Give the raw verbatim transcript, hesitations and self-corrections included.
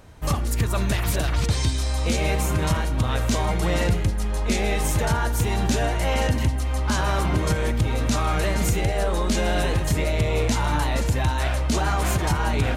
Fucked cause I met her. It's not my fault when it stops in the end. I'm working hard until the day I die. Whilst I